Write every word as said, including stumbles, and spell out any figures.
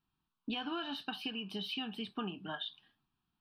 Hi ha dues especialitzacions disponibles.